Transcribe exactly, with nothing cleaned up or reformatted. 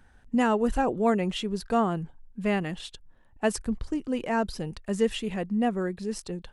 Now, without warning, she was gone, vanished, as completely absent as if she had never existed.